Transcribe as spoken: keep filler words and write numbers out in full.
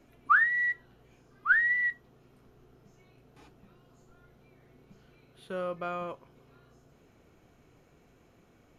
So about